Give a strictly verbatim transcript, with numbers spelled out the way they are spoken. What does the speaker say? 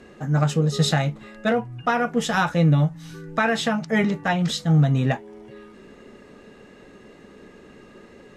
nakasulat sa site. Pero para po sa akin, no, para siyang early times ng Manila.